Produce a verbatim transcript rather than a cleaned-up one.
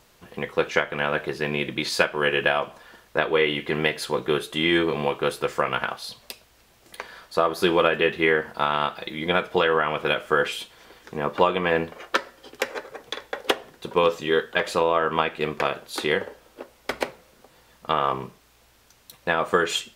in your click track annihilator because they need to be separated out. That way you can mix what goes to you and what goes to the front of house. So obviously what I did here, uh, you're gonna have to play around with it at first. You know, plug them in to both your X L R mic inputs here. Um, now first,